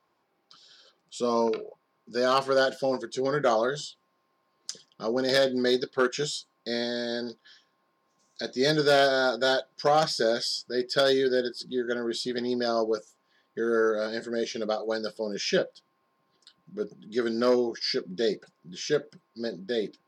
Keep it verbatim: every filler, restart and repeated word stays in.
So they offer that phone for two hundred dollars. I went ahead and made the purchase, and at the end of that that process, they tell you that it's you're going to receive an email with your uh, information about when the phone is shipped, but given no ship date. The shipment date